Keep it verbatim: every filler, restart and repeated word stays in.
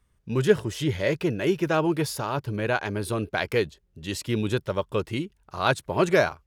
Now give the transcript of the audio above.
مجھے خوشی ہے کہ نئی کتابوں کے ساتھ میرا ایمیزون پیکیج، جس کی مجھے توقع تھی، آج پہنچ گیا۔